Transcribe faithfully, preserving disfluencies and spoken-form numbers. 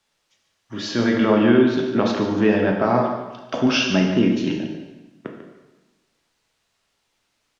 Vous serez glorieuse lorsque vous verrez ma part, Trouche m'a été utile.